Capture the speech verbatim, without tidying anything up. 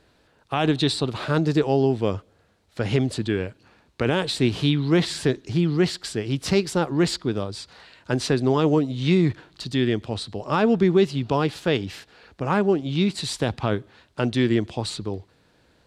I'd have just sort of handed it all over for him to do it. But actually, he risks it. He risks it. He takes that risk with us and says, no, I want you to do the impossible. I will be with you by faith, but I want you to step out and do the impossible.